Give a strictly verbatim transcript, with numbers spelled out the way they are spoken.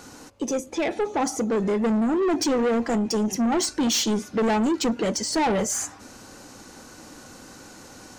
It is therefore possible that the known material contains more species belonging to Plateosaurus.